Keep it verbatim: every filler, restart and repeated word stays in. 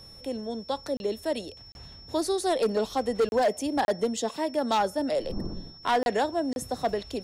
المنتقل للفريق، خصوصا ان لحد دلوقتي ما قدمش حاجة مع الزمالك على الرغم من استخاب الكبير